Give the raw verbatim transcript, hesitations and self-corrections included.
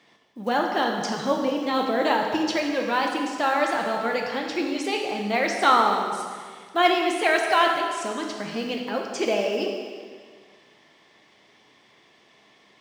Welcome to Homemade in Alberta, featuring the rising stars of Alberta country music and their songs. My name is Sarah Scott. Thanks so much for hanging out today.